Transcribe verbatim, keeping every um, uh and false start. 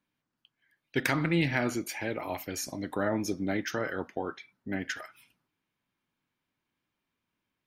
The company has its head office on the grounds of Nitra Airport, Nitra.